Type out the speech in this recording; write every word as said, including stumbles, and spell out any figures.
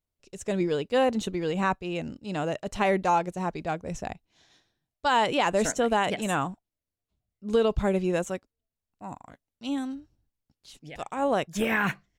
it's going to be really good and she'll be really happy. And, you know, that a tired dog is a happy dog, they say. But yeah, there's Certainly. still that, yes. you know, little part of you that's like, oh, man, yeah. I like her. Yeah.